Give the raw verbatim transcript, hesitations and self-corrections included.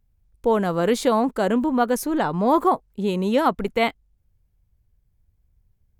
போன வருஷம் கரும்பு மகசூல் அமோகம். இனியும் அப்படித்தேன்.